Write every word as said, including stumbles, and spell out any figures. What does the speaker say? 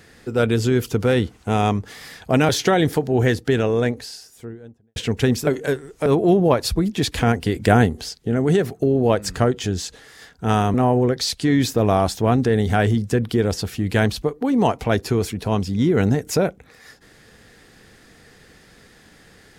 that they deserve to be. Um, I know Australian football has better links through international teams. Uh, uh, All Whites, we just can't get games. You know, we have All Whites coaches. Um, and I will excuse the last one, Danny Hay. He did get us a few games, but we might play two or three times a year, and that's it.